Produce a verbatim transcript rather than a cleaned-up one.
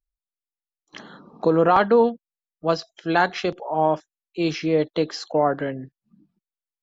"Colorado" was flagship of Asiatic Squadron.